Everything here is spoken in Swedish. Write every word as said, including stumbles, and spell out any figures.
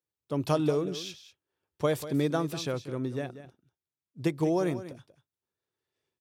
De tar lunch. På eftermiddagen försöker de igen. Det går inte.